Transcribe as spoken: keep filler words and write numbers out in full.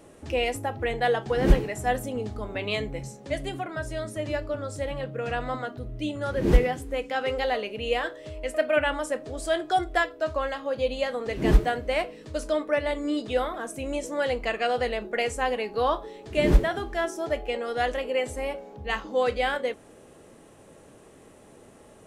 que esta prenda la puede regresar sin inconvenientes. Esta información se dio a conocer en el programa matutino de T V Azteca Venga la Alegría. Este programa se puso en contacto con la joyería donde el cantante pues compró el anillo. Asimismo, el encargado de la empresa agregó que en dado caso de que Nodal regrese la joya de